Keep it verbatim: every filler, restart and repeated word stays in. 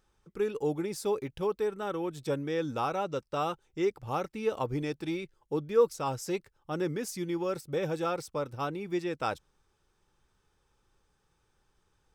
April ઓગણીસસો ઇઠ્ઠોતેરના રોજ જન્મેલ લારા દત્તા એક ભારતીય અભિનેત્રી, ઉદ્યોગસાહસિક અને મિસ યુનિવર્સ બે હજાર સ્પર્ધાની વિજેતા છે.